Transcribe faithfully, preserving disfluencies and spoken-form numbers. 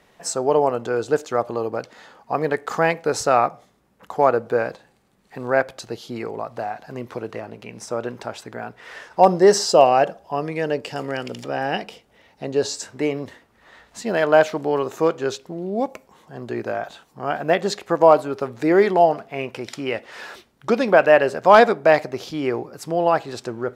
So what I want to do is lift her up a little bit. I'm going to crank this up quite a bit and wrap it to the heel like that, and then put it down again so I didn't touch the ground. On this side, I'm going to come around the back and just then, see that lateral board of the foot, just whoop, and do that. All right? And that just provides with a very long anchor here. Good thing about that is if I have it back at the heel, it's more likely just to rip